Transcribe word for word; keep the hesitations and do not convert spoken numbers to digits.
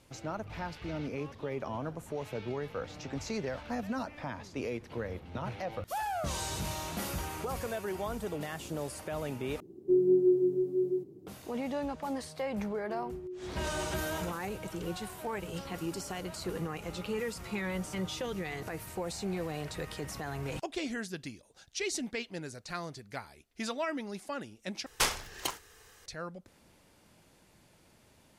Must not have passed beyond the eighth grade on or before February first. You can see there, I have not passed the eighth grade. Not ever. Welcome, everyone, to the National Spelling Bee. What are you doing up on the stage, weirdo? Why, at the age of forty, have you decided to annoy educators, parents, and children by forcing your way into a kid's spelling bee? Okay, here's the deal. Jason Bateman is a talented guy. He's alarmingly funny and terrible.